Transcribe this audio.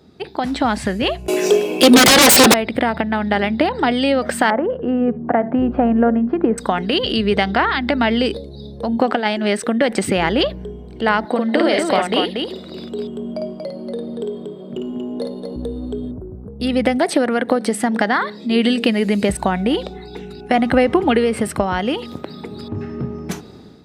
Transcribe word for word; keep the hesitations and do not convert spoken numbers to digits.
కొంచెం వస్తుంది. ఈ మిర్రర్ అసలు బయటికి రాకుండా ఉండాలంటే మళ్ళీ ఒకసారి ఈ ప్రతి చైన్లో నుంచి తీసుకోండి ఈ విధంగా. అంటే మళ్ళీ ఇంకొక లైన్ వేసుకుంటూ వచ్చేసేయాలి, లాక్కుంటూ వేసుకోండి. ఈ విధంగా చివరి వరకు వచ్చేసాం కదా, నీడిల్ కిందకి దింపేసుకోండి. వెనక వైపు ముడి వేసేసుకోవాలి.